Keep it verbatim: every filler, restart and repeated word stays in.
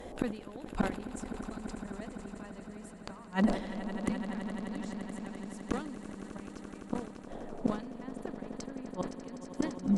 For the old parties who clung to heredity by the grace of God, and evolution as having sprung from the right to revolt, one has the right to revolt against them.